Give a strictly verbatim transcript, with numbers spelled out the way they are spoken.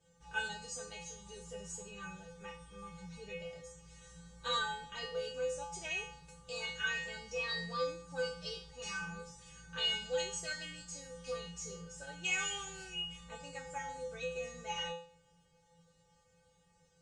I don't know, do something extra to do instead of sitting on the, my, my computer desk. Um, I weighed myself today, and I am down one point eight pounds. I am one seventy-two point two. So yay! I think I'm finally breaking that